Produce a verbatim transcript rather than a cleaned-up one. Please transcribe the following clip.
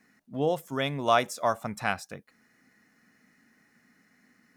Wolf ring lights are fantastic.